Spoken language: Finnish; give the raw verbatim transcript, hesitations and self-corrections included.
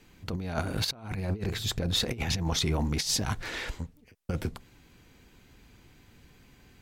saaria virkistyskäytössä, eihän semmoisia ole missään.